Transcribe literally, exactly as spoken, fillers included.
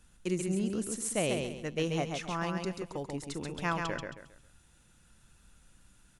It is needless to say that they had trying difficulties to encounter.